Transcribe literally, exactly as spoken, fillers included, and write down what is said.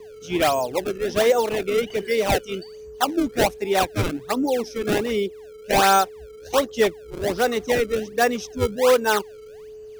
گیراوە و بە درێژایی ئەو ڕێگەیەی کە پێی هاتین هەموو کافتریاکان هەموو ئەو شوێنانەی کە خەڵکێک ڕۆژانێتیای دانیشتووە بۆ